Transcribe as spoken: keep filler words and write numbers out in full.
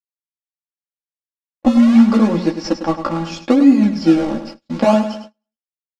Он не грузится пока, что мне делать? Дать?